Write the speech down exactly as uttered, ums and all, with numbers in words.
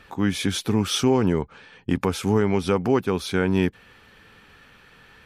сестру Соню и по-своему заботился о ней.